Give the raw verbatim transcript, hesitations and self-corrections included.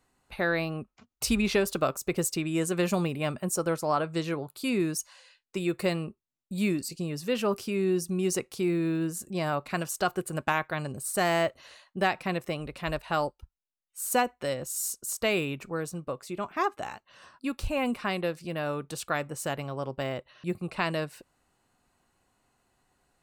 comparing T V shows to books because T V is a visual medium. And so there's a lot of visual cues that you can use. You can use visual cues, music cues, you know, kind of stuff that's in the background in the set, that kind of thing to kind of help set this stage. Whereas in books, you don't have that. You can kind of, you know, describe the setting a little bit. You can kind of